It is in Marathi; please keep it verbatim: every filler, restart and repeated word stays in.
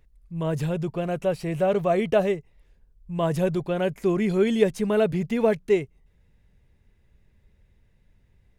माझ्या दुकानाचा शेजार वाईट आहे. माझ्या दुकानात चोरी होईल याची मला भीती वाटते.